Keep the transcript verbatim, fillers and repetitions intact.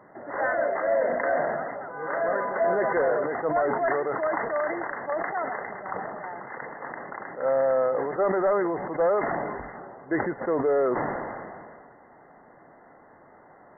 Нека, нека майки горе. Уважаеми дами и господа, бих искал да